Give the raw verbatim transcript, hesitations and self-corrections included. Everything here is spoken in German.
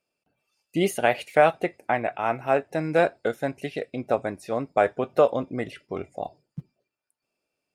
Dies rechtfertigt eine anhaltende öffentliche Intervention bei Butter und Milchpulver.